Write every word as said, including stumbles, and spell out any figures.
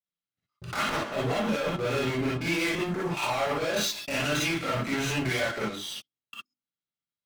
I wonder whether we will be able to harvest energy from fusion reactors.